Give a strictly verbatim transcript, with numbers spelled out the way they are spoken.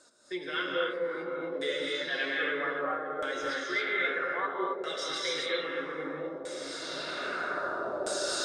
Things that I'm most big and I really want to prioritize is creating a remarkable self-sustainability.